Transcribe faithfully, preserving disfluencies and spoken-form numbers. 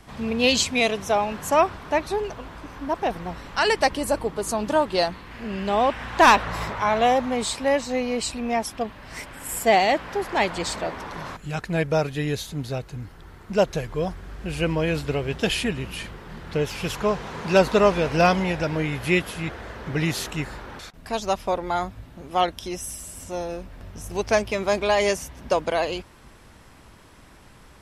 Mniej śmierdząco, także na pewno. Ale takie zakupy są drogie. No tak, ale myślę, że jeśli miasto chce, to znajdzie środki. Jak najbardziej jestem za tym. Dlatego, że moje zdrowie też się liczy. To jest wszystko dla zdrowia, dla mnie, dla moich dzieci, bliskich. Każda forma walki z, z dwutlenkiem węgla jest dobra i